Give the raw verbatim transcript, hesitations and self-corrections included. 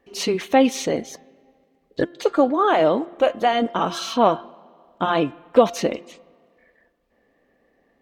two faces. It took a while, but then, aha, I got it.